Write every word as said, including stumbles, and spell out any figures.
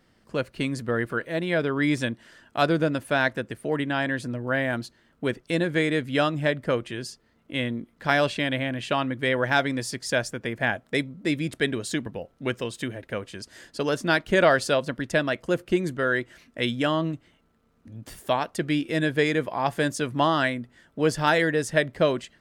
Cliff Kingsbury for any other reason other than the fact that the 49ers and the Rams, with innovative young head coaches in Kyle Shanahan and Sean McVay, were having the success that they've had. They, they've each been to a Super Bowl with those two head coaches. So let's not kid ourselves and pretend like Cliff Kingsbury, a young, thought to be innovative offensive mind, was hired as head coach